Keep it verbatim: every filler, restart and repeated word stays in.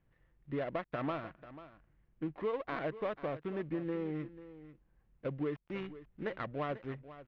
de abatama nkuro a ɛtoatoa so no bi ne Abuasi ne Aboadze